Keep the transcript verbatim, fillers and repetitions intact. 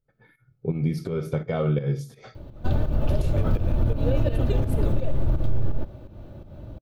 un disco destacable a este.